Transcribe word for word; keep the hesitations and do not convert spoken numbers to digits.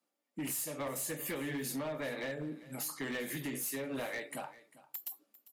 Il s'avançait furieusement vers elle lorsque la vue d'Étienne l'arrêta.